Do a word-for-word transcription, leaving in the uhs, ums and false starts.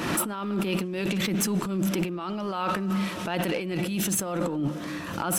Maßnahmen gegen mögliche zukünftige Mangellagen bei der Energieversorgung. Als